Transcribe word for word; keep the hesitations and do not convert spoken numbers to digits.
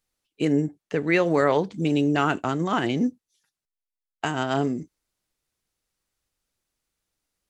in the real world, meaning not online, um,